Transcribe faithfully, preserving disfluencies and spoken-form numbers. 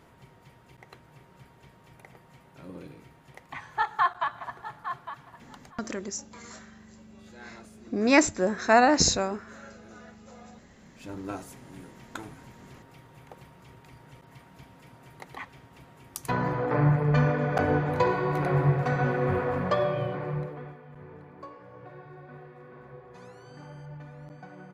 Место, хорошо.